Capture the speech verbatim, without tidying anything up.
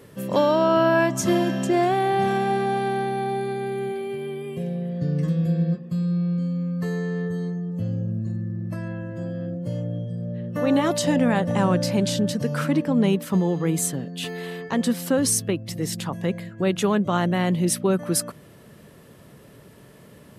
or today. We now turn our attention to the critical need for more research. And to first speak to this topic, we're joined by a man whose work was